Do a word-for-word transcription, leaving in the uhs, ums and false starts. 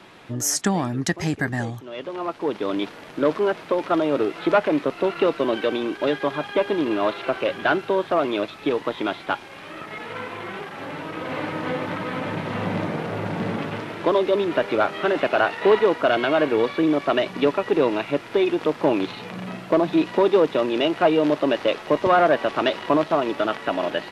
stormed a paper mill.